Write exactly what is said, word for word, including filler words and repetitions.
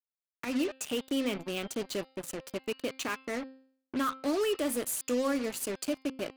Are you taking advantage of the certificate tracker? Not only does it store your certificate